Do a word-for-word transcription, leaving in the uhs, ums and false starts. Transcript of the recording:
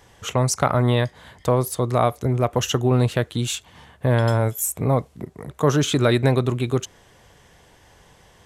Śląska, a nie to, co dla, dla poszczególnych jakichś no, korzyści dla jednego, drugiego